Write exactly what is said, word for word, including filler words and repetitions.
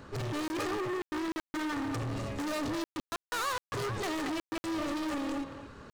यही